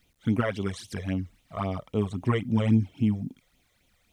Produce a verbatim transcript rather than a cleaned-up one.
congratulations to him. Uh, it was a great win. He